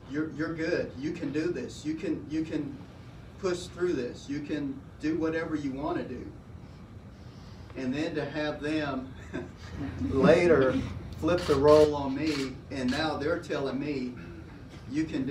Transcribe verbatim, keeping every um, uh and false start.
You're, you're good. You can do this. You can, you can push through this. You can do whatever you want to do. And then to have them later flip the role on me, and now they're telling me, you can do